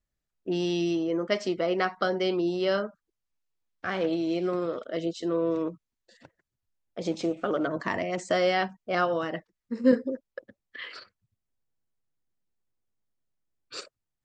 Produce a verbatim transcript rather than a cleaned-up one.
E nunca tive. Aí na pandemia, aí não, a gente não. A gente falou, não, cara, essa é, a- é a hora.